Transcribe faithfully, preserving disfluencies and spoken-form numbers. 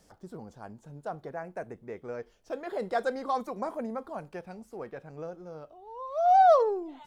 ที่สุดของฉันฉันจำแกได้ตั้งแต่เด็กๆเลยฉันไม่เห็นแกจะมีความสุขมากกว่านี้มาก่อนแกทั้งสวยแกทั้งเลิศเลย